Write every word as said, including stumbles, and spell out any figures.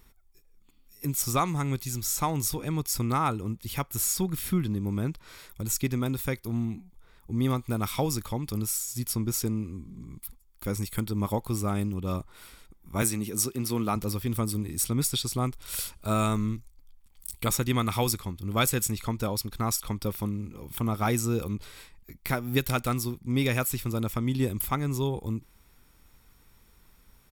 in Zusammenhang mit diesem Sound so emotional und ich habe das so gefühlt in dem Moment, weil es geht im Endeffekt um, um jemanden, der nach Hause kommt und es sieht so ein bisschen, ich weiß nicht, könnte Marokko sein oder weiß ich nicht, also in so ein Land, also auf jeden Fall so ein islamistisches Land, ähm, dass halt jemand nach Hause kommt und du weißt ja jetzt nicht, kommt er aus dem Knast, kommt er von, von einer Reise und wird halt dann so mega herzlich von seiner Familie empfangen so und